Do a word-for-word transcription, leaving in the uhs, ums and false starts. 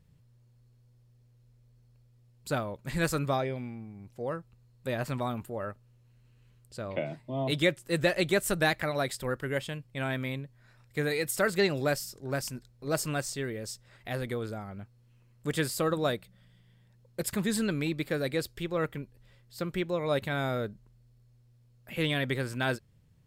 So that's on volume four. But yeah, that's on volume four. So okay, well. it gets it, it gets to that kind of like story progression. You know what I mean? Because it starts getting less less less and less serious as it goes on, which is sort of like it's confusing to me because I guess people are con- some people are like kind of hating on it because it's not as